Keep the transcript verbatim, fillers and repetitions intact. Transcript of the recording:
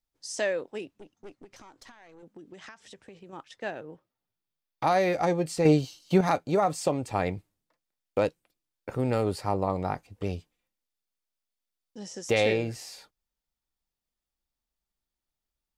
So we, we, we, we can't tarry. We, we have to pretty much go. I I would say you have you have some time, but who knows how long that could be. This is days.